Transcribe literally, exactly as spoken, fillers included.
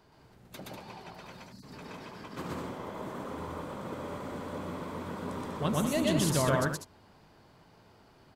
Once the engine starts,